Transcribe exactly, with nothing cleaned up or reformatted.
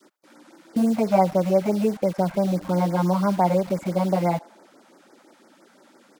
این به جذابیت لیگ اضافه می‌کند و ما هم برای رسیدن به